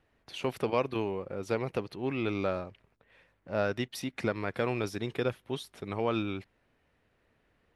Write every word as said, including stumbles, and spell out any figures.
شفت برضو زي ما انت بتقول ديب سيك لما كانوا منزلين كده في بوست ان هو